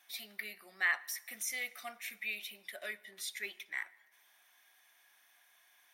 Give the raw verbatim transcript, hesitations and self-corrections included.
Google Maps, consider contributing to OpenStreetMap.